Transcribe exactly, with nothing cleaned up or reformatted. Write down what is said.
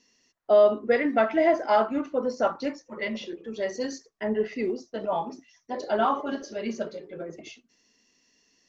um, wherein Butler has argued for the subject's potential to resist and refuse the norms that allow for its very subjectivization.